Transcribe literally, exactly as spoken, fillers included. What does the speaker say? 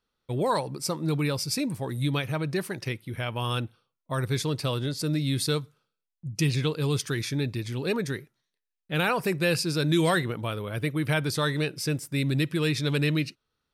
a world, but something nobody else has seen before. You might have a different take you have on artificial intelligence and the use of digital illustration and digital imagery. And I don't think this is a new argument, by the way. I think we've had this argument since the manipulation of an image